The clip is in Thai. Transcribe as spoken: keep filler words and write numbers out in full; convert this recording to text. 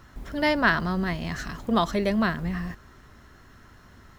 เพิ่งได้หมามาใหม่อะค่ะคุณหมอเคยเลี้ยงหมาไหมคะ